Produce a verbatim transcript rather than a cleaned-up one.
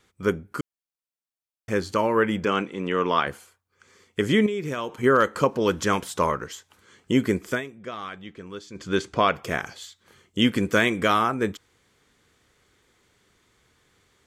the good has already done in your life. If you need help, here are a couple of jump starters. You can thank God you can listen to this podcast. You can thank God that